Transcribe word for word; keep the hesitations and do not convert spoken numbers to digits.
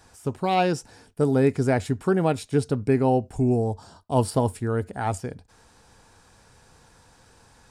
Surprise, the lake is actually pretty much just a big old pool of sulfuric acid.